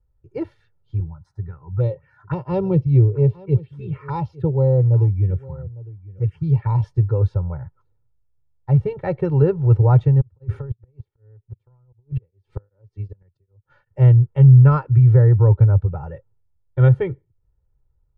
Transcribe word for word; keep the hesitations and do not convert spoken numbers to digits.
if he wants to go. But I, I'm with you. If if he has to wear another uniform, if he has to go somewhere, I think I could live with watching him play first base for the Toronto Blue Jays for a season or two, and and not be very broken up about it. And I think